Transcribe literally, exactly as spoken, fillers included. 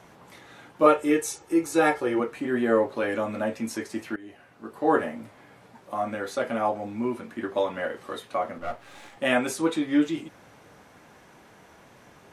But it's exactly what Peter Yarrow played on the nineteen sixty-three recording on their second album, Movin', Peter, Paul and Mary, of course we're talking about. And this is what you usually